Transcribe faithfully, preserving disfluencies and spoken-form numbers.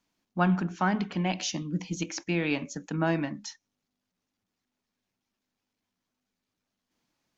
One could find a connection with his experience of the moment.